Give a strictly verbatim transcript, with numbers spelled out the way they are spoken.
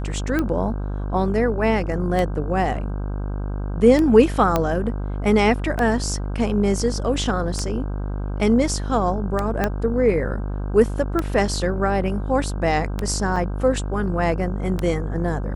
Doctor Struble on their wagon led the way. Then we followed, and after us came Missus O'Shaughnessy, and Miss Hull brought up the rear, with the professor riding horseback beside first one wagon and then another.